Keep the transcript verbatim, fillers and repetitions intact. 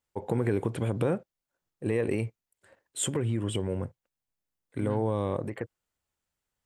والكوميك اللي كنت بحبها اللي هي الايه، السوبر هيروز عموما، اللي مم. هو دي كانت